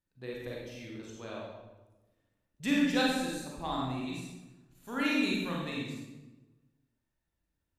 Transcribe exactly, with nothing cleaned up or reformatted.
they affect you as well. Do justice upon these, free me from these.